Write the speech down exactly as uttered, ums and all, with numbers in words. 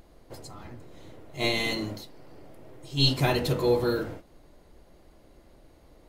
at the time, and he kind of took over